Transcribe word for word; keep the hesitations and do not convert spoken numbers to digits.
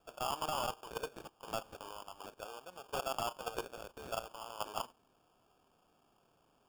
காமனா வரக்கூடியதை திருப்பூர்ல திருவோம் நம்மளுக்கு. அது வந்து மற்றெல்லாம் நாற்பது வயது அதிகமாக வரலாம்.